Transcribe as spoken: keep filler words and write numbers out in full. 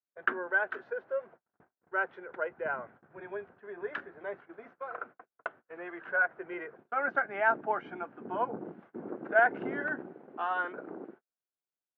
and through a ratchet system, ratcheting it right down. When you went to release, there's a nice release button, and they retract immediately. So I'm going to start in the aft portion of the boat. Back here on